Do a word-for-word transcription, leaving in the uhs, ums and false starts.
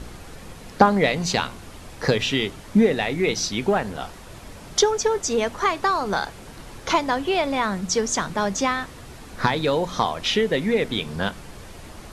当然想，可是越来越习惯了。中秋节快到了，看到月亮就想到家，还有好吃的月饼呢。